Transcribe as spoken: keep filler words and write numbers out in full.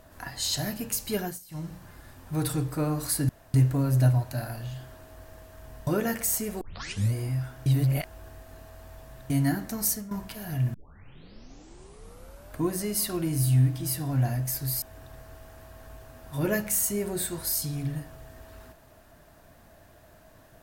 À chaque expiration, votre corps se dépose davantage. Relaxez vos nerfs et deviennent intensément calmes. Posez sur les yeux qui se relaxent aussi. Relaxez vos sourcils.